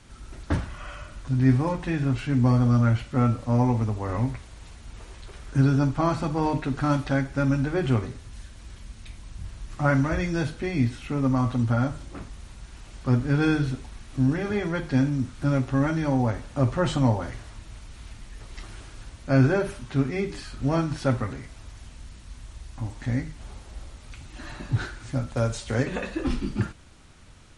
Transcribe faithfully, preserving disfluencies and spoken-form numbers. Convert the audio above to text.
The devotees of Sri Bhagavan are spread all over the world. It is impossible to contact them individually. I'm writing this piece through the mountain path, but it is really written in a perennial way, a personal way, as if to each one separately. Okay? Got that straight?